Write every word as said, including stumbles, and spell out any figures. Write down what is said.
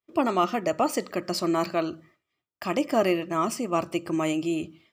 பணமாக டெபாசிட் கட்ட சொன்னார்கள். கடைக்காரரின் ஆசை வார்த்தைக்கு மயங்கி